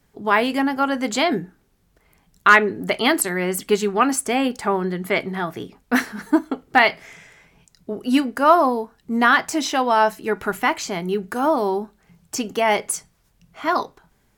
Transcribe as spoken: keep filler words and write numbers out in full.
why are you going to go to the gym? I'm the answer is because you want to stay toned and fit and healthy. But you go not to show off your perfection. You go to get help.